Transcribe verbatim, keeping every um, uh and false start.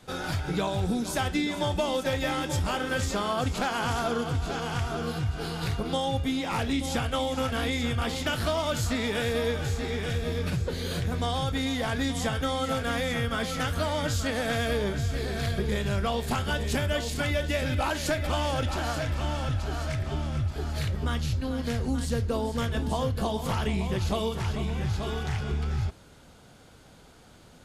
یاهو زدیم و باده‌ات هر نثار کرد ما بی علی جنان و نعیمش نخواستیم ما بی علی جنان و نعیمش نخواستیم بگن را فقط کرشمه دلبر شکار کرد مجنون او ز دامن پاک آفریده شد